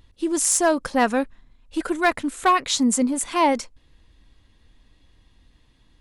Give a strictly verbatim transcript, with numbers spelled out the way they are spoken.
He was so clever. He could reckon fractions in his head.